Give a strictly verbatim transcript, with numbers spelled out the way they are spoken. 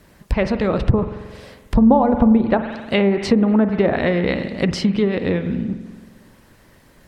passer det også på, på mål og på meter øh, til nogle af de der øh, antikke øh,